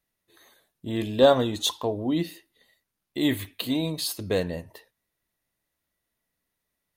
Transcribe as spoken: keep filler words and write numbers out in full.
Yella yettqewwit ibekki s tbanant.